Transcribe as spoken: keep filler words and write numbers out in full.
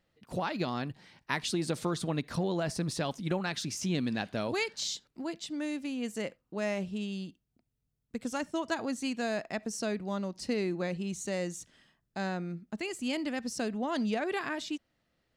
Qui-Gon actually is the first one to coalesce himself. You don't actually see him in that, though. Which which movie is it where he... Because I thought that was either episode one or two where he says... Um, I think it's the end of episode one. Yoda actually